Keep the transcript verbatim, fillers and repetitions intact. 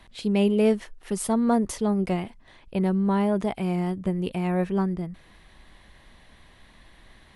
She may live for some months longer in a milder air than the air of London.